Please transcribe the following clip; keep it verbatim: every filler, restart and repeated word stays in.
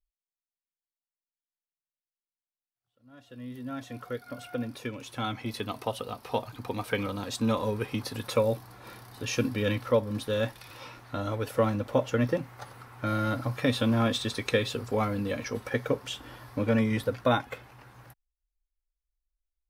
So nice and easy, nice and quick, not spending too much time heating that pot at that pot. I can put my finger on that, it's not overheated at all, so there shouldn't be any problems there uh, with frying the pots or anything. Uh, okay, so now it's just a case of wiring the actual pickups. We're going to use the back